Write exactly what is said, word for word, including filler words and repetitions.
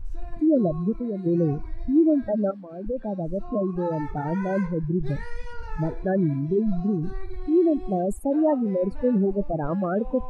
ಈ ಲಭ್ಯತೆಯ ಮೇಲೆ ಈವೆಂಟನ್ನು ಮಾಡಬೇಕಾದ ಅಗತ್ಯ ಇದೆ ಅಂತ ನಾನು ಹೆದರಿದ್ದೆ. ಮತ್ತು ನಾನು ಹಿಂದೆ ಇದ್ದರೂ ಈವೆಂಟ್ನ ಸರಿಯಾಗಿ ನಡೆಸ್ಕೊಂಡು ಹೋಗೋ ಥರ ಮಾಡ್ಕೊ